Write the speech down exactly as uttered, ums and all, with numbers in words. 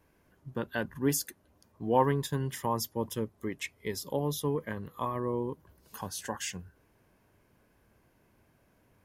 But at risk, Warrington Transporter Bridge is also an Arrow construction.